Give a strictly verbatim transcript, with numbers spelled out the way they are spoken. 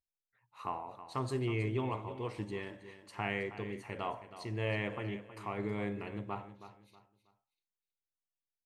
好，上次你用了好多时间猜都没猜到，现在换你考一个难的吧。